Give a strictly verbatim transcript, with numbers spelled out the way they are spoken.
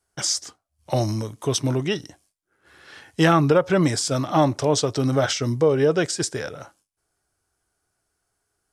om kosmologi. I andra premissen antas att universum började existera.